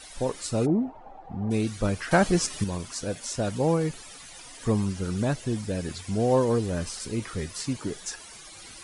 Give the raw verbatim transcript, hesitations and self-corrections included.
Port Salut, made by Trappist monks at Savoy from their method that is more or less a trade secret.